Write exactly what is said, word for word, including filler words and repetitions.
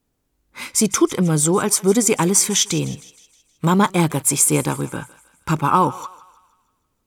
Sie tut immer so, als würde sie alles verstehen. Mama ärgert sich sehr darüber, Papa auch.